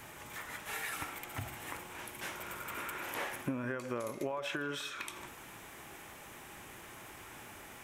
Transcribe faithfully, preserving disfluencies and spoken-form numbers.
And I have the washers